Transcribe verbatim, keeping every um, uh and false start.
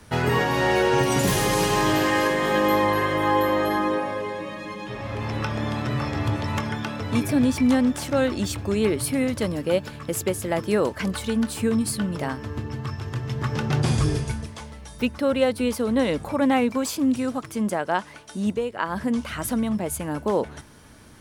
이천이십년 칠월 이십구일 수요일 저녁에 에스비에스 라디오 간추린 주요 뉴스입니다. 빅토리아주에서 오늘 코로나십구 신규 확진자가 이백구십오 명 발생하고